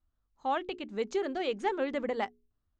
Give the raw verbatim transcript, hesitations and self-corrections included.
Hall ticket வச்சிருந்தும் exam எழுத விடல.